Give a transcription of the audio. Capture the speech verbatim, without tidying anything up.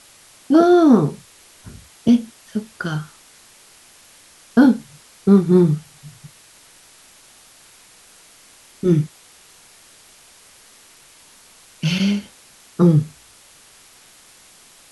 うん。え、そっか。うん。うん、うん。うん。えー、うん。